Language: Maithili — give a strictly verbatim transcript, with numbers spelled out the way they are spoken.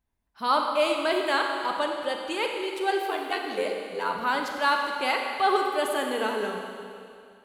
हम एहि महिना अपन प्रत्येक म्यूचुअल फंडक लेल लाभांश प्राप्त कय बहुत प्रसन्न रहलहुँ।